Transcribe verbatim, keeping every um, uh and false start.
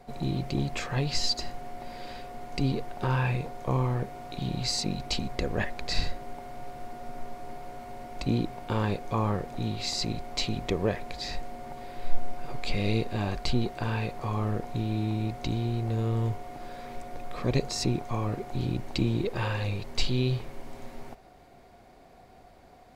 E D triced. D I R E C T direct. D I R E C T direct. Okay, uh, T I R E D, no. Credit, C R E D I T.